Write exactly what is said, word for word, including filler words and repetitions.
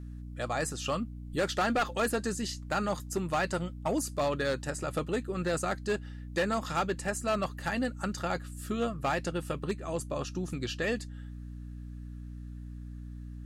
Wer weiß es schon? Jörg Steinbach äußerte sich dann noch zum weiteren Ausbau der Tesla-Fabrik und er sagte, dennoch habe Tesla noch keinen Antrag für weitere Fabrikausbaustufen gestellt.